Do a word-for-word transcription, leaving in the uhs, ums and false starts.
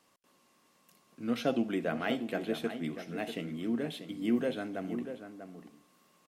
No s'ha d'oblidar mai que els éssers vius naixen lliures i lliures han de morir.